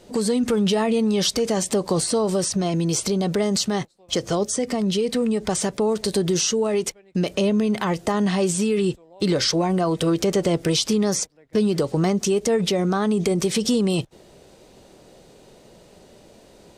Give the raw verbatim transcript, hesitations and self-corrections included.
Akuzojnë për ngjarjen një shtetas të Kosovës me Ministrinë e Brendshme, që thotë se kanë gjetur një pasaportë të dyshuarit me emrin Artan Hajziri, i lëshuar nga autoritetet e Prishtinës, dhe një dokument tjetër gjerman identifikimi.